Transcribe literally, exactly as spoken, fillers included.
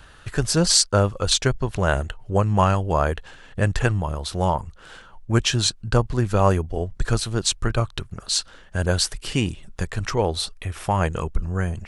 It consists of a strip of land one mile wide and ten miles long, which is doubly valuable because of its productiveness and as the key that controls a fine open range.